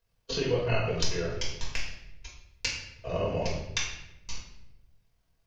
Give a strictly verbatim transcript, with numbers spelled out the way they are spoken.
see what happens here. Come on.